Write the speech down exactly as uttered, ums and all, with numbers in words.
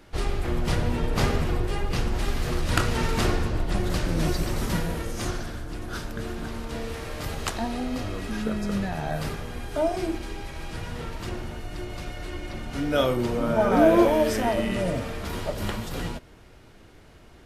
No way.